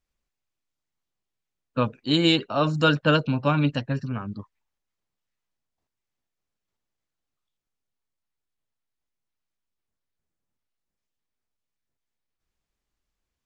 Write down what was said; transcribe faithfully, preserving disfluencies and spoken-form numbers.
طب ايه افضل ثلاث مطاعم انت اكلت من عندهم؟